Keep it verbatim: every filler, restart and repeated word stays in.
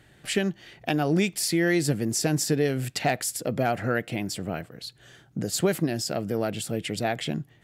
and a leaked series of insensitive texts about hurricane survivors. The swiftness of the legislature's action